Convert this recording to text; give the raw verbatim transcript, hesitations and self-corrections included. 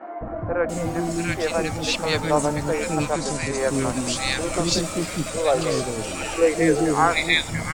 Rodziny śmieją, żeby przyjemność.